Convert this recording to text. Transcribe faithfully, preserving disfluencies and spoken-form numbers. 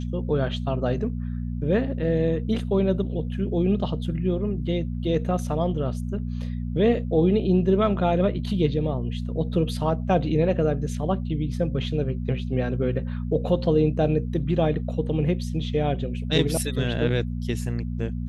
O yaşlardaydım. Ve e, ilk oynadığım o tür oyunu da hatırlıyorum. G- GTA San Andreas'tı. Ve oyunu indirmem galiba iki gecemi almıştı. Oturup saatlerce inene kadar bir de salak gibi bilgisayarın başında beklemiştim. Yani böyle o kotalı internette bir aylık kotamın hepsini şeye harcamıştım. Oyuna Hepsini harcamıştım. evet kesinlikle.